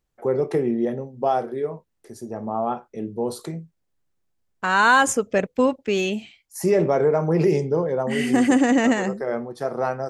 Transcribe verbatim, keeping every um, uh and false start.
Recuerdo que vivía en un barrio que se llamaba El Bosque. Ah, super pupi. Sí, el barrio era muy lindo, era muy lindo. Me acuerdo que había muchas ranas